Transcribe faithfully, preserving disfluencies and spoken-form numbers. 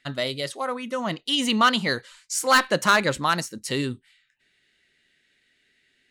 on Vegas. What are we doing? Easy money here. Slap the Tigers minus the two.